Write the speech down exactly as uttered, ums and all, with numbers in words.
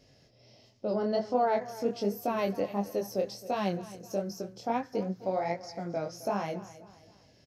But when the four x switches sides, it has to switch signs, so I'm subtracting four x from both sides.